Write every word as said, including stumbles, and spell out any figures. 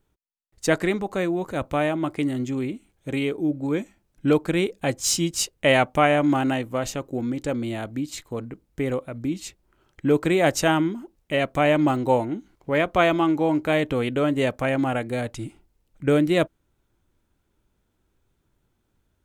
Chak riembo ka iwuok e apaya ma Kinyanjui, rie ugwe, lokri achich e apaya ma Naivasha kuom mita mia abich kod pero abich, lokri acham e apaya ma Ngong', we apaya ma Ngong' kae to idonj e apaya ma Ragati, donj e